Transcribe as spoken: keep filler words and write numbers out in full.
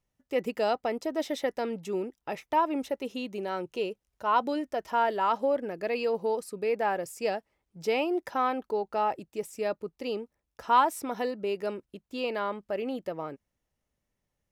नवनवत्यधिक पञ्चदशशतं जून् अष्टाविंशतिः दिनाङ्के काबुल् तथा लाहोर् नगरयोः सुबेदारस्य ज़ैन् खान् कोका इत्यस्य पुत्रीं खास् महल् बेगम् इत्येनां परिणीतवान्।